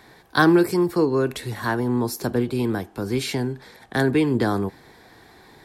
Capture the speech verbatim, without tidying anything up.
I'm looking forward to having more stability in my position and being done.